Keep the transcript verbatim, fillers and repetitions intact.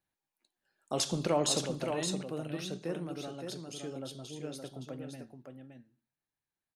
Els controls sobre el terreny poden dur-se a terme durant l'execució de les mesures d'acompanyament.